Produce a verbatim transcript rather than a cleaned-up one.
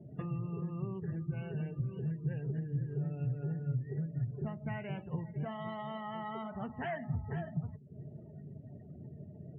güzel تا سرت افتاد حسین